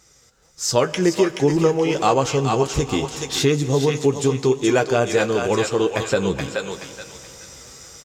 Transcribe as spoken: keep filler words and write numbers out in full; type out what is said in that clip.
সল্টলেকের করুণাময়ী আবাসন ভবন থেকে সেচ ভবন পর্যন্ত এলাকা যেন বড়সড় একটা নদী।